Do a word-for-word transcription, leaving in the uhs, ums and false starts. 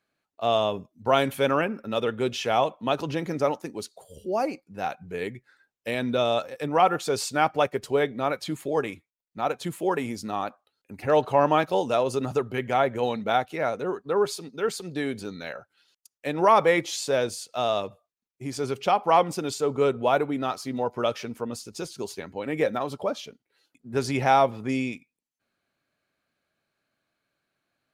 Uh, Brian Finneran, another good shout. Michael Jenkins, I don't think was quite that big. And uh, and Roderick says, snap like a twig, not at two forty. Not at two forty, he's not. And Harold Carmichael, that was another big guy going back. Yeah, there, there were some there's some dudes in there. And Rob H says, uh, he says, if Chop Robinson is so good, why do we not see more production from a statistical standpoint? And again, that was a question. Does he have the